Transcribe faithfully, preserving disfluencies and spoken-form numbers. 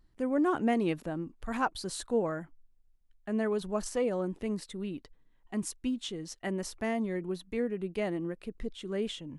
There were not many of them, perhaps a score, and there was wassail and things to eat, and speeches, and the Spaniard was bearded again in recapitulation.